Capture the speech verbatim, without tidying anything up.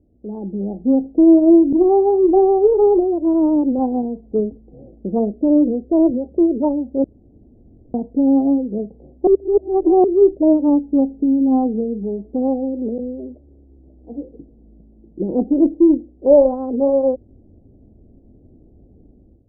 La bergère qui vient dans les ramasser, j'entends le savoir qui va s'appelle, et qui va l'éclaira sur filage et vos pôles. On peut aussi, oh amour.